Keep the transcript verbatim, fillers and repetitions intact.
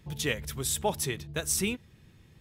object was spotted that seemed